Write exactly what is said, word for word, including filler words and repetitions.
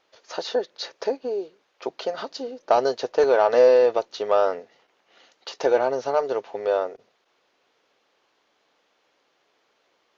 사실 재택이 좋긴 하지. 나는 재택을 안 해봤지만 재택을 하는 사람들을 보면